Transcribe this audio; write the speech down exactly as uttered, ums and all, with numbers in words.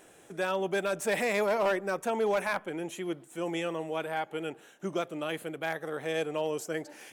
down a little bit, and I'd say, hey, all right, now tell me what happened. And she would fill me in on what happened and who got the knife in the back of their head and all those things.